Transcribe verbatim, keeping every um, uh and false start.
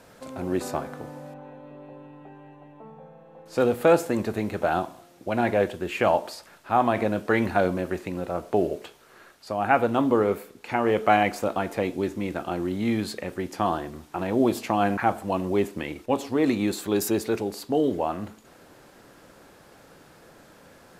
and recycle. So the first thing to think about when I go to the shops, how am I going to bring home everything that I've bought? So I have a number of carrier bags that I take with me that I reuse every time, and I always try and have one with me. What's really useful is this little small one.